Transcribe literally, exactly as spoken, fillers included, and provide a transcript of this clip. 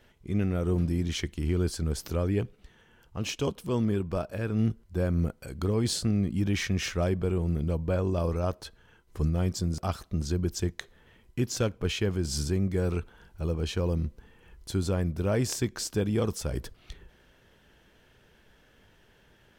in und herum die irische Kehilles in Australien, anstatt wollen wir bei Ehren dem größten irischen Schreiber und Nobellaureat von neunzehnhundertachtundsiebzig, Itzhak Bashevis Singer, alav shalom, zu seiner dreißigsten Jahrzeit